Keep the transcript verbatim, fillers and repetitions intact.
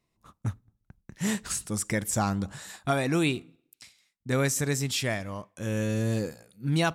Sto scherzando. Vabbè, lui, devo essere sincero, eh, mi ha